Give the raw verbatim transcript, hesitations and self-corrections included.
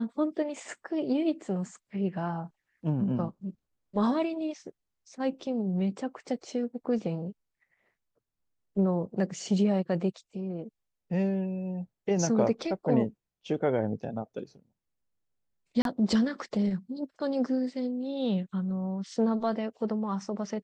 本当に救い、唯一の救いが、うんなんか、周りにす最近めちゃくちゃ中国人のなんか知り合いができて、うん。えー、え、なんそうでか結近く構、に中華街みたいになったりするいや、じゃなくて、本当に偶然に、あの、砂場で子供遊ばせ